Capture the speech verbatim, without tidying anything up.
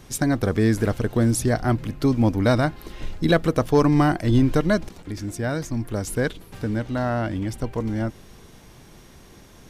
Están a través de la frecuencia amplitud modulada y la plataforma en internet. Licenciada, es un placer tenerla en esta oportunidad.